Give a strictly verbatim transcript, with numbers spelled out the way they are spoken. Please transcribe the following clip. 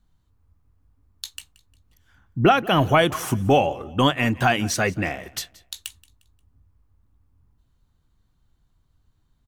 Black and white football don enter inside net.